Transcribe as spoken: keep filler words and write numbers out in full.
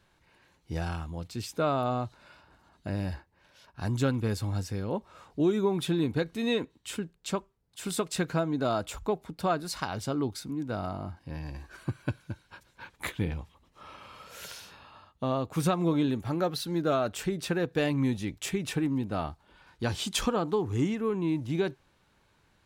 야, 멋지시다. 예, 안전 배송하세요. 오이공칠 님, 백디님 출석, 출석 체크합니다. 첫 곡부터 아주 살살 녹습니다. 예. 그래요. 아, 구삼공일 님, 반갑습니다. 최희철의 백뮤직, 최희철입니다. 야, 희철아, 너 왜 이러니? 네가